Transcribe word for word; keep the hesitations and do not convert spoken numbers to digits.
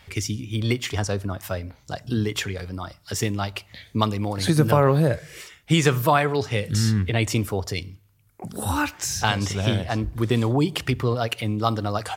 because he, he literally has overnight fame, like literally overnight, as in like Monday morning. So he's a no, viral hit? He's a viral hit mm. in eighteen fourteen. What? And he, and within a week, people like in London are like,